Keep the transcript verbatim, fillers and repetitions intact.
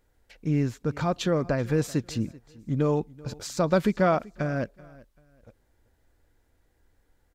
is the cultural diversity. You know, South Africa uh,